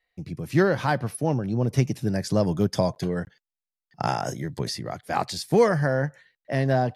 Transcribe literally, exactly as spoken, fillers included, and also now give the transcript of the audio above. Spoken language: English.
people. If you're a high performer and you want to take it to the next level, go talk to her. Uh, your boy C-Rock vouches for her. And uh,